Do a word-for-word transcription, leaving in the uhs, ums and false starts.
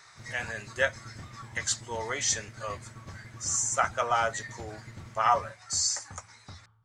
and in-depth exploration of psychological violence.